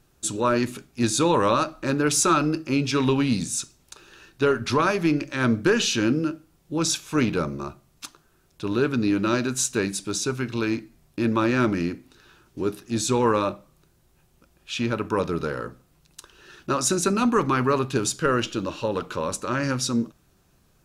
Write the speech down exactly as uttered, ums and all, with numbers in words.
his wife Izora, and their son Angel Luis. Their driving ambition was freedom, to live in the United States, specifically in Miami, with Izora. She had a brother there. Now, since a number of my relatives perished in the Holocaust, I have some